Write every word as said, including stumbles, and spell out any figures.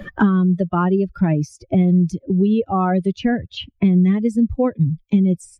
um, the body of Christ, and we are the church, and that is important. And it's